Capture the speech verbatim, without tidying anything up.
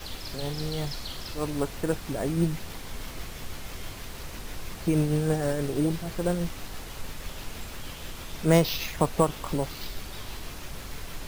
يعني يلا كده في العيد ممكن نقول مثلا، ماشي فكرت خلاص.